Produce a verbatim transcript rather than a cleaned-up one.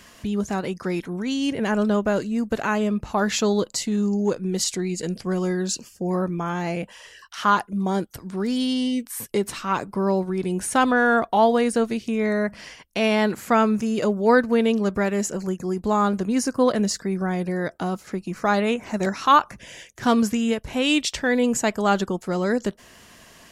be without a great read, and I don't know about you, but I am partial to mysteries and thrillers for my hot month reads. It's hot girl reading summer always over here, and from the award-winning librettist of Legally Blonde the musical and the screenwriter of Freaky Friday, Heather Hach, comes the page-turning psychological thriller The